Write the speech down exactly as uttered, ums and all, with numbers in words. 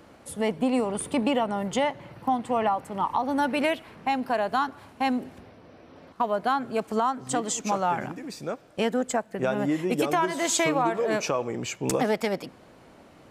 ve diliyoruz ki bir an önce kontrol altına alınabilir. Hem karadan hem havadan yapılan yedi çalışmalarla. Uçak dedin değil mi Sinan? yedi uçak dedim. Yani yedi, İki tane de şey var. Uçağı mıymış bunlar? Evet evet.